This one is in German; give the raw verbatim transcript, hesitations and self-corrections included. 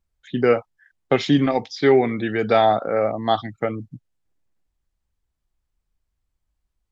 viele verschiedene Optionen, die wir da, äh, machen könnten.